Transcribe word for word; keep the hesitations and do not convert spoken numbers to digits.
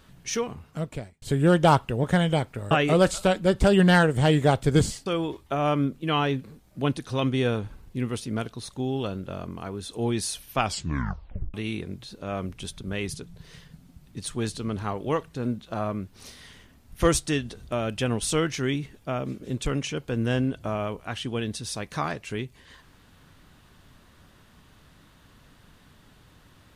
Sure. Okay. So you're a doctor. What kind of doctor? I, or let's start, let's tell your narrative how you got to this. So, um, you know, I went to Columbia University Medical School, and um, I was always fascinated and um, just amazed at its wisdom and how it worked. And um, first did uh, general surgery um, internship, and then uh, actually went into psychiatry.